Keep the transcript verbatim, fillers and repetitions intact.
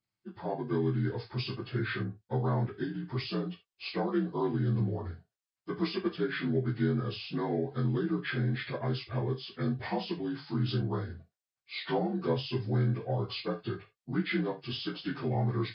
a probability of precipitation around eighty percent starting early in the morning. The precipitation will begin as snow and later change to ice pellets and possibly freezing rain. Strong gusts of wind are expected, reaching up to sixty kilometers